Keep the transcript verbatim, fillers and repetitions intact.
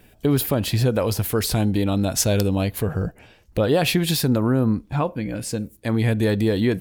it was fun. She said that was the first time being on that side of the mic for her. But yeah, she was just in the room helping us. And, and we had the idea, you had